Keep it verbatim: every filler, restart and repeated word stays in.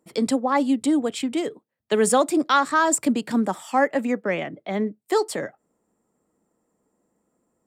into why you do what you do. The resulting ahas can become the heart of your brand and filter